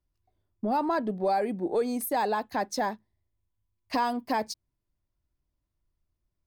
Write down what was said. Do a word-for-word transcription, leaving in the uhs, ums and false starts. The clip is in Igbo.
Muhammadu Buhari bụ onyeisiala kacha ka nká.